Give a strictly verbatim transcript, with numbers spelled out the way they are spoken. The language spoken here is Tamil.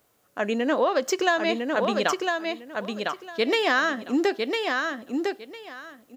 அப்படின்னு ஓ வச்சுக்கலாமே அப்படிங்கிற வச்சுக்கலாமே அப்படிங்கிறான். என்னையா இந்த என்னையா இந்த என்னையா